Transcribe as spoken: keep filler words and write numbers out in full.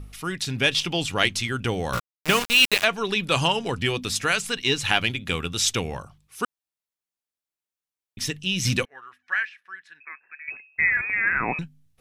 fruits and vegetables right to your door. No need to ever leave the home or deal with the stress that is having to go to the store. Fruit makes it easy to order fresh fruits and